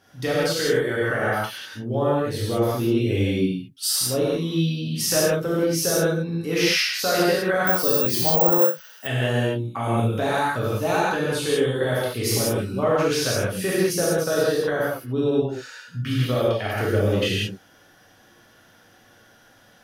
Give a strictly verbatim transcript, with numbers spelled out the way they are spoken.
demonstrator aircraft. One is roughly a slightly seven thirty-seven-ish size aircraft, slightly smaller. And then on the back of that demonstrator aircraft, a slightly larger seven fifty-seven size aircraft will be developed after validation.